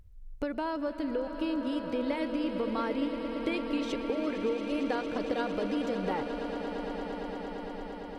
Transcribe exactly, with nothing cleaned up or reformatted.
प्रभावत लोकें गी दिलै दी बमारी ते किश होर रोगें दा खतरा बधी जंदा ऐ।